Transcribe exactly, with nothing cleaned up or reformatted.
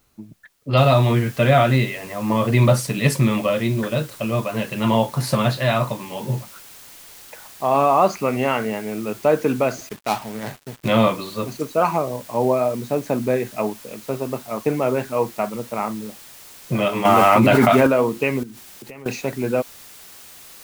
لا لا، هما مش بيتريقوا عليه يعني، هما واخدين بس الاسم مغيرين ولاد خلوها بنات، انما هو القصه ملهاش اي علاقه بالموضوع. اه اصلا يعني يعني التايتل بس بتاعهم يعني. اه بس بالظبط. بصراحة هو مسلسل بايخ او مسلسل بايخ او فيلم بايخ او بتاع بنات العم ده. لا، ما يعني انك تجيب عندك حق. رجالة وتعمل وتعمل الشكل ده.